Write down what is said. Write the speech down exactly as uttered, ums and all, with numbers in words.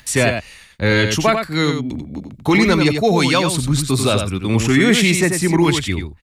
Це е, чувак, колінам якого я особисто заздрю, тому що його шістдесят сім років.